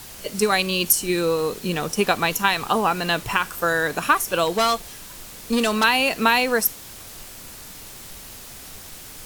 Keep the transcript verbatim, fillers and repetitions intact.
do I need to, you know, take up my time? Oh, I'm going to pack for the hospital. Well, you know, my, my, res-